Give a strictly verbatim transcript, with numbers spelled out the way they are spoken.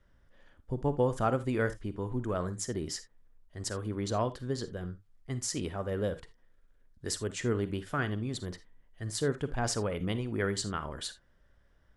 Popopo thought of the earth people who dwell in cities, and so he resolved to visit them and see how they lived. This would surely be fine amusement, and serve to pass away many wearisome hours.